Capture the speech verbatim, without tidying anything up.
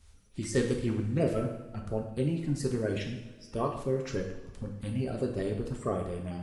He said that he would never, upon any consideration, start for a trip upon any other day but a Friday now.